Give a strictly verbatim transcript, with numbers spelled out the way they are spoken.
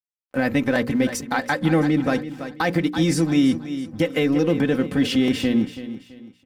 And I think that I could make, I, I, you know what I mean? Like, I could easily get a little bit of appreciation